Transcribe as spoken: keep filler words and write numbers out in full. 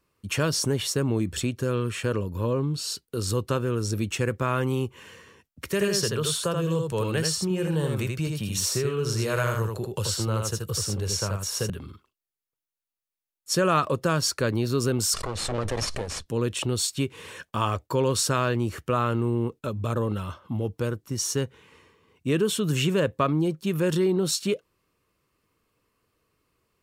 Čas, než se můj přítel Sherlock Holmes zotavil z vyčerpání, které se dostavilo po nesmírném vypětí sil z jara roku osmnáct set osmdesát sedm. Celá otázka nizozemsko-sumaterské společnosti a kolosálních plánů barona Maupertuise je dosud v živé paměti veřejnosti